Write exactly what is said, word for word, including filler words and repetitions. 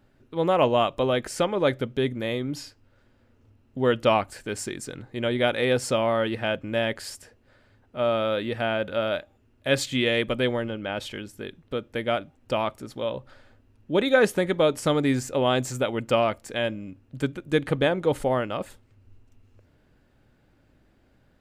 well, not a lot, but like some of like the big names were docked this season. You know, you got A S R, you had Next, uh, you had uh, S G A, but they weren't in Masters, they, but they got docked as well. What do you guys think about some of these alliances that were docked, and did did Kabam go far enough?